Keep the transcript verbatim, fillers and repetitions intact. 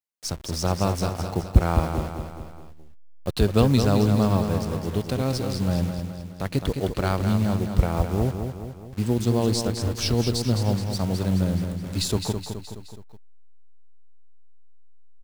sa to zavádza ako právo. A to je veľmi zaujímavá vec, lebo doteraz sme takéto oprávnenie alebo právo vyvodzovali z takého všeobecného, samozrejme vysoko